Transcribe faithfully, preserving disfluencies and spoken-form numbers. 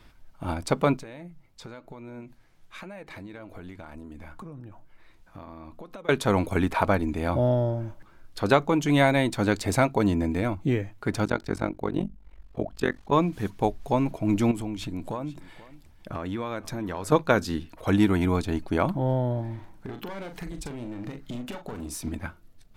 아, 첫 번째, 저작권은 하나의 단일한 권리가 아닙니다. 그럼요. 어, 꽃다발처럼 권리 다발인데요. 어. 저작권 중에 하나인 저작재산권이 있는데요. 예. 그 저작재산권이 복제권, 배포권, 공중송신권 어, 이와 같은 여섯 가지 권리로 이루어져 있고요. 어. 그리고 또 하나 특이점이 있는데 인격권이 있습니다.